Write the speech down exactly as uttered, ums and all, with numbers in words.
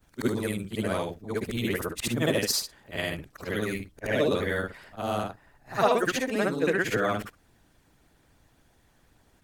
William, you know, Wikipedia for two minutes, and clearly hello here. Uh, however, shifting on literature on